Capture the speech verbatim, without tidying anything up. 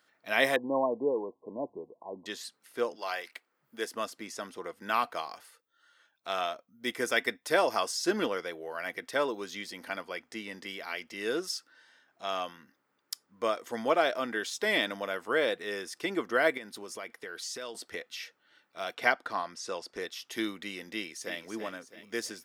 And I had no idea it was connected. I just felt like this must be some sort of knockoff. Uh, because I could tell how similar they were, and I could tell it was using kind of like D and D ideas. Um, but from what I understand and what I've read is King of Dragons was like their sales pitch, uh, Capcom sales pitch to D and D, saying we want to. This is